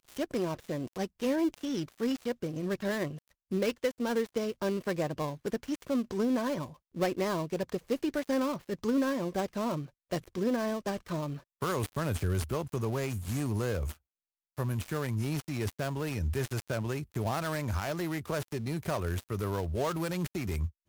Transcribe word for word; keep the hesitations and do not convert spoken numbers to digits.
Shipping options like guaranteed free shipping and returns. Make this Mother's Day unforgettable with a piece from Blue Nile. Right now, get up to fifty percent off at Blue Nile dot com. That's Blue Nile dot com. Burroughs Furniture is built for the way you live. From ensuring easy assembly and disassembly to honoring highly requested new colors for their award-winning seating,